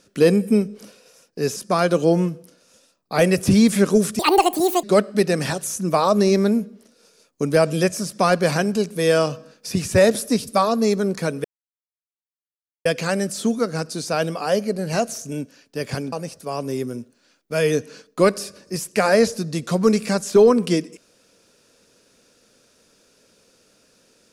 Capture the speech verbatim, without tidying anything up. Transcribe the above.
blenden. Es mal darum, eine Tiefe ruft die andere Tiefe. Gott mit dem Herzen wahrnehmen. Und wir hatten letztes Mal behandelt, wer sich selbst nicht wahrnehmen kann, wer keinen Zugang hat zu seinem eigenen Herzen, der kann gar nicht wahrnehmen. Weil Gott ist Geist und die Kommunikation geht